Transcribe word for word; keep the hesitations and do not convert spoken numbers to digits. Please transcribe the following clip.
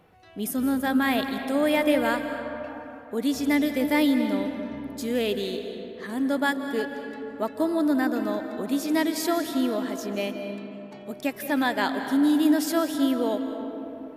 みその座前伊東屋では、オリジナルデザインのジュエリー、ハンドバッグ、和小物などのオリジナル商品をはじめ、お客様がお気に入りの商品を